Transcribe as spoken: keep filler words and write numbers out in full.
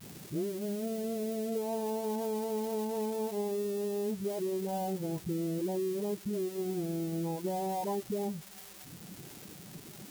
إنا أنزلناه في ليلة مباركة